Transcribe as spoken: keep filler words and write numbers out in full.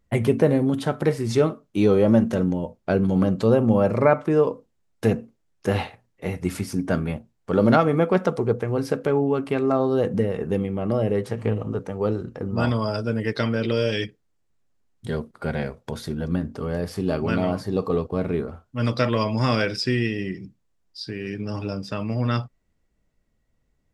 Hay que tener mucha precisión y obviamente al, mo- al momento de mover rápido te, te- es difícil también. Por lo menos a mí me cuesta porque tengo el C P U aquí al lado de, de- de mi mano derecha, que es donde tengo el, el mouse. Bueno, vas a tener que cambiarlo de ahí. Yo creo, posiblemente. Voy a decirle alguna base Bueno, y lo coloco arriba. bueno, Carlos, vamos a ver si, si nos lanzamos una